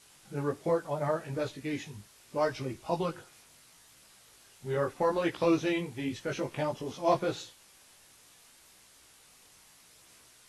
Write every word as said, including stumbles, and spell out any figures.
the report on our investigation largely public. We are formally closing the special counsel's office.